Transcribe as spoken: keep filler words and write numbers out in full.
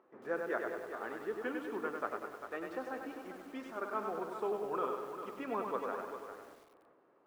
विद्यार्थी आहेत आणि जे फिल्म स्टुडंट्स आहेत त्यांच्यासाठी इफ्फी सारखा महोत्सव होणं किती महत्त्वाचं आहे?